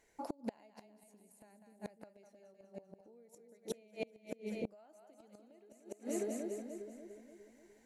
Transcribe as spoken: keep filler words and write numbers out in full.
faculdade em si, sabe? Mas talvez foi algum curso, porque eu gosto de números.